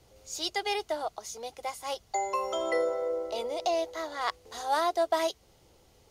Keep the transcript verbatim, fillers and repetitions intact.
シートベルトをお締めください。 エヌエー パワーパワードバイ